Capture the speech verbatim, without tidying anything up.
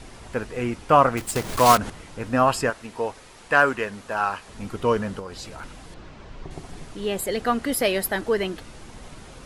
että ei tarvitsekaan, että ne asiat niin kuin täydentää niin kuin toinen toisiaan. Jes, eli on kyse jostain kuitenkin